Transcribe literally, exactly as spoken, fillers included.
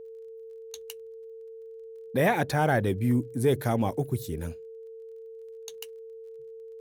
Ɗaya a tara da biyu zai kama uku kenan.